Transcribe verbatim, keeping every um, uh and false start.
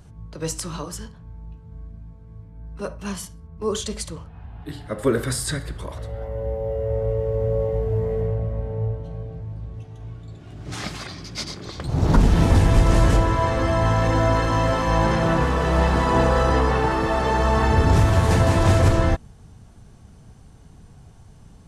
Du bist zu Hause? Was? Wo steckst du? Ich habe wohl etwas Zeit gebraucht.